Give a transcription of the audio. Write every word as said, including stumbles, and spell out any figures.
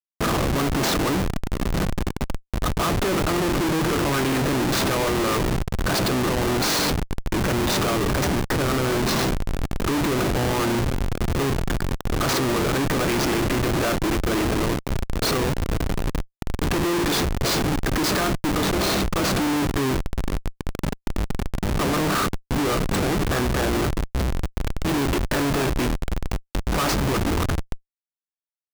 one plus one. After unloading motor command, you can install uh, custom ROMs, you can install custom kernels, root your own root custom recoveries like D W R recovery load. So to, do this, to start the process, first you need to power off your phone and then you need to enter the fastboot mode.